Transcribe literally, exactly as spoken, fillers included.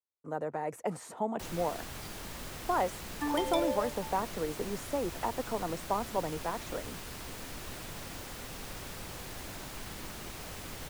leather bags, and so much more. Plus, Quince only works with factories that use safe, ethical, and responsible manufacturing.